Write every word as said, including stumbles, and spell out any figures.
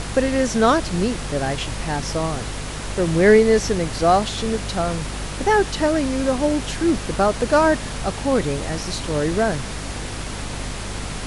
But it is not meet that I should pass on, from weariness and exhaustion of tongue, without telling you the whole truth about the garden, according as the story runs.